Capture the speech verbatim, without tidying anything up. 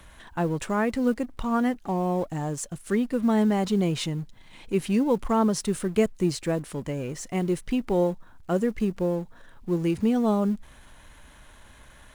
I will try to look upon it all as a freak of my imagination, if you will promise to forget these dreadful days, and if people, other people, will leave me alone.